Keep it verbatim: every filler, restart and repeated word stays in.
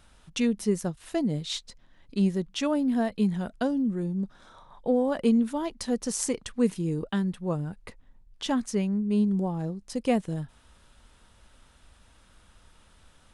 duties are finished, either join her in her own room or invite her to sit with you and work, chatting meanwhile together.